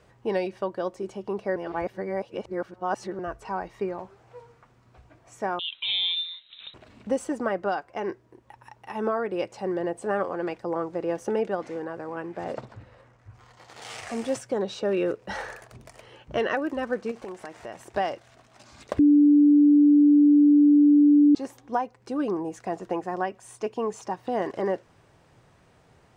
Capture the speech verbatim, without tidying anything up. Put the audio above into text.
you know, you feel guilty taking care of your wife or your, your boss, and that's how I feel. So this is my book, and I'm already at ten minutes, and I don't want to make a long video, so maybe I'll do another one, but I'm just going to show you, and I would never do things like this, but just like doing these kinds of things. I like sticking stuff in, and it